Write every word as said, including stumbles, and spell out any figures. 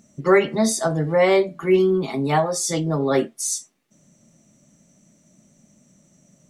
brightness of the red, green, and yellow signal lights.